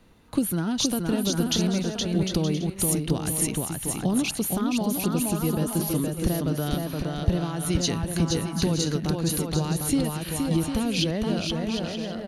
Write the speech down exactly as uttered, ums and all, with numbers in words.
Ko zna šta treba da čini u toj situaciji. Ono što sama osoba sa dijabetesom treba da prevaziđe kada dođe do takve situacije je ta želja